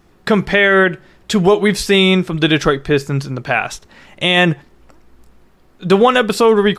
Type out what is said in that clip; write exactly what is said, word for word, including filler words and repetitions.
compared to what we've seen from the Detroit Pistons in the past. And the one episode we